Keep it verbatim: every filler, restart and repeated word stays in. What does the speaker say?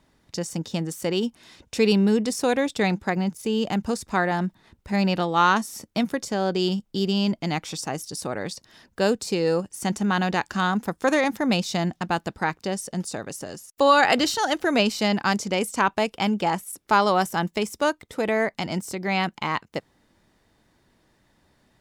just in Kansas City, treating mood disorders during pregnancy and postpartum, perinatal loss, infertility, eating, and exercise disorders. Go to sentimano dot com for further information about the practice and services. For additional information on today's topic and guests, follow us on Facebook, Twitter, and Instagram at Fit.